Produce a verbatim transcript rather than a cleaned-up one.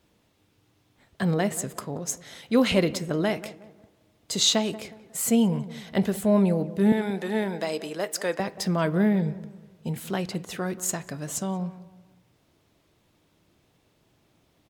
Unless, of course, you're headed to the Lek to shake, sing, and perform your boom, boom, baby, let's go back to my room, inflated throat sack of a song.